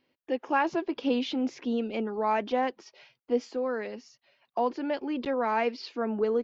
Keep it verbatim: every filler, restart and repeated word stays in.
The classification scheme in Roget's thesaurus ultimately derives from Willis's